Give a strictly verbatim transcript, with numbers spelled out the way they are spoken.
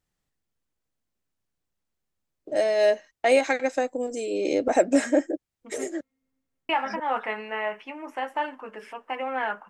آه، اي حاجه فيها كوميدي بحبها. عامة هو كان في مسلسل كنت اتفرجت عليه وانا